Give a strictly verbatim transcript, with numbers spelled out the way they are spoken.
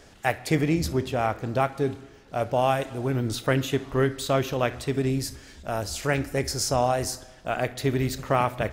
activities which are conducted uh, by the Women's Friendship Group, social activities, uh, strength exercise uh, activities, craft activities.